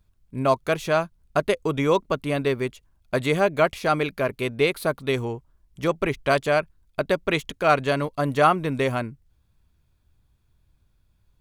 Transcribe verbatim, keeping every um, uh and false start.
ਨੌਕਰਸ਼ਾਹ ਅਤੇ ਉਦਯੋਗਪਤੀਆਂ ਦੇ ਵਿੱਚ ਅਜਿਹਾ ਗੱਠ ਸ਼ਾਮਿਲ ਕਰਕੇ ਦੇਖ ਸਕਦੇ ਹੋ ਜੋ ਭ੍ਰਿਸ਼ਟਾਚਾਰ ਅਤੇ ਭ੍ਰਿਸ਼ਟ ਕਾਰਜਾਂ ਨੂੰ ਅੰਜਾਮ ਦਿੰਦੇ ਹਨ।